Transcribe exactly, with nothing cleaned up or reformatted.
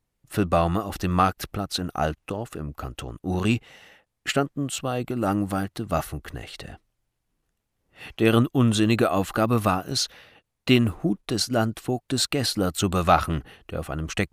Apfelbaume auf dem Marktplatz in Altdorf im Kanton Uri standen zwei gelangweilte Waffenknechte. Deren unsinnige Aufgabe war es, den Hut des Landvogtes Gessler zu bewachen, der auf einem Steck